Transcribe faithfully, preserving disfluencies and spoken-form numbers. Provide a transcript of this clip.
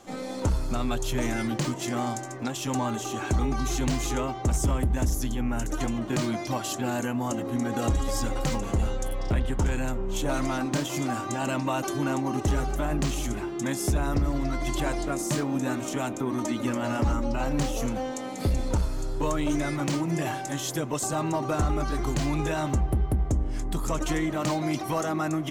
من بچه همین کوچه‌ام، نه شمال شهر اون گوشه موشا، عصای دستی یه مرد که مونده روی پاش، قهرمان بی مدالی که زده خونه دا. اگه برم شرمنده شونم، نرم باید خونم و رو جدول میشورم، مثل همه اونا که کت بسته بودن، شاید دو رو دیگه منم هم بند میشونم. با این همه موندم اشتباسم، ما به همه بگو موندم تو خاک ایران، امیدوارم منو